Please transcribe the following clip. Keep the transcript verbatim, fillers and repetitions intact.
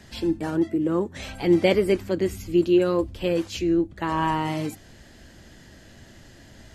down below. And that is it for this video. Catch you guys.